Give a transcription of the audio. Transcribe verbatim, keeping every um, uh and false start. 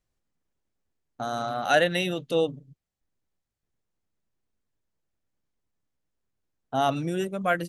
हाँ अरे नहीं वो तो। हाँ म्यूजिक में